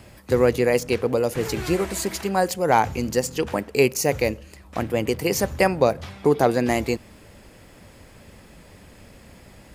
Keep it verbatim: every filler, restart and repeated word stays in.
The Rojira is capable of reaching zero to sixty miles per hour in just two point eight seconds on twenty-third September two thousand nineteen.